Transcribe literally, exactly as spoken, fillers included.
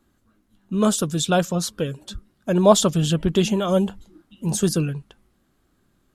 Most of his life was spent, and most of his reputation earned, in Switzerland.